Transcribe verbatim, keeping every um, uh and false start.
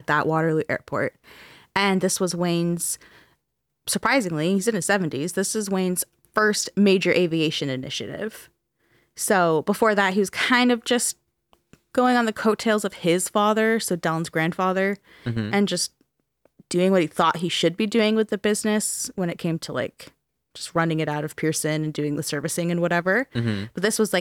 that Waterloo airport. And this was Wayne's, surprisingly, he's in his seventies. This is Wayne's first major aviation initiative. So before that, he was kind of just going on the coattails of his father, so Dellen's grandfather, mm-hmm. and just doing what he thought he should be doing with the business when it came to like just running it out of Pearson and doing the servicing and whatever. Mm-hmm. But this was like